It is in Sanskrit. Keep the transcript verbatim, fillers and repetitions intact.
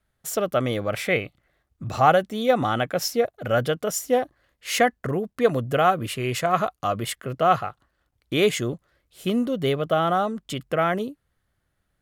द्विसहस्रतमे वर्षे भारतीयमानकस्य रजतस्य षट्रूप्यमुद्राविशेषाः आविष्कृताः, येषु हिन्दुदेवतानां चित्राणि